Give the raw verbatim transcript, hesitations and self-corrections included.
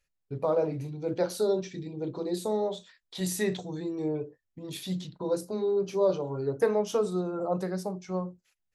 de parler avec des nouvelles personnes, tu fais des nouvelles connaissances, qui essaie de trouver une, une fille qui te correspond, tu vois, genre, il y a tellement de choses euh, intéressantes, tu vois.